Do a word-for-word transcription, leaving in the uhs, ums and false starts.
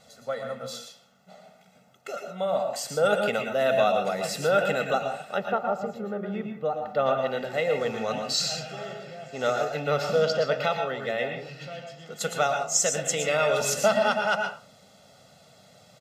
Just waiting on us. Look at Mark smirking up there, by the way. Smirking at black. In fact, I seem to remember you black darting an Eowyn once. You know, in the first ever cavalry game. That took about seventeen hours.